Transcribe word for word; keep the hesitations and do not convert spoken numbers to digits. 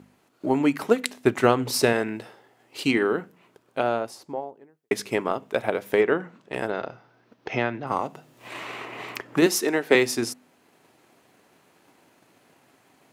When we clicked the drum send here, a small interface came up that had a fader and a pan knob. This interface is